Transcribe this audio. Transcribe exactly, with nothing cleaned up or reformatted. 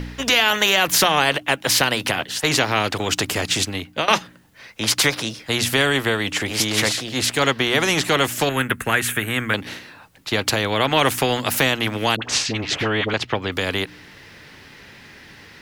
down the outside at the Sunny Coast. He's a hard horse to catch, isn't he? Oh, he's tricky. He's very, very tricky. He's, he's tricky. He's got to be, everything's got to fall into place for him. And gee, I'll tell you what, I might have fallen, I found him once in his career, but that's probably about it.